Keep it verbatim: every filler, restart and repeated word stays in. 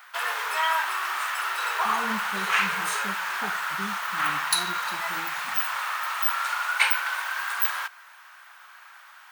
Polling stations have just pushed these times out of circulation.